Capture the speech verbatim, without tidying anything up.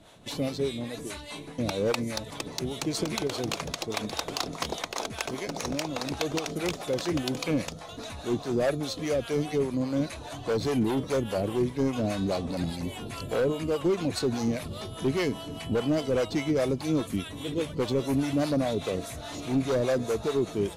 से इन्होंने आया नहीं है, तो वो किस तरीके से ठीक है। उन्होंने उनको जो सिर्फ पैसे लूटते हैं, वो इंतजार भी इसलिए आते हैं कि उन्होंने पैसे लूट कर बाहर भेजते हैं, वहाँ अमलाक बनाएंगे, और उनका कोई मकसद नहीं है। देखिए, वरना कराची की हालत नहीं होती, कचरा कुंडी ना बना होता है, स्कूल के हालात बेहतर होते।